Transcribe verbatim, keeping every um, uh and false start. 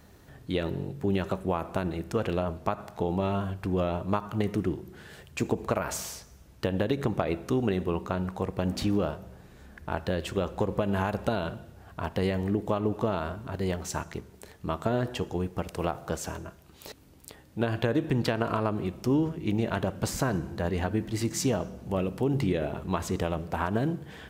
yang punya kekuatan itu adalah empat koma dua magnitudo, cukup keras. Dan dari gempa itu menimbulkan korban jiwa, ada juga korban harta, ada yang luka-luka, ada yang sakit. Maka Jokowi bertolak ke sana. Nah, dari bencana alam itu, ini ada pesan dari Habib Rizik Syihab. Walaupun dia masih dalam tahanan,